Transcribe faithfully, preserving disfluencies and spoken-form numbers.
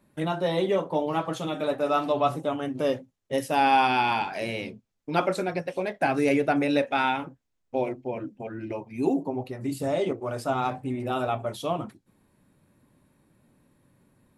Imagínate ellos con una persona que le esté dando básicamente esa, eh, una persona que esté conectado y ellos también le pagan por, por, por los views, como quien dice ellos, por esa actividad de la persona.